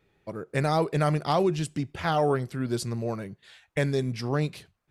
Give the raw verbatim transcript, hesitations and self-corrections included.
water. And I and I mean I would just be powering through this in the morning and then drink